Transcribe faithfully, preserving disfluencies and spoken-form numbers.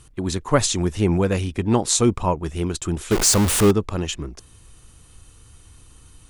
It was a question with him whether he could not so part with him as to inflict some further punishment.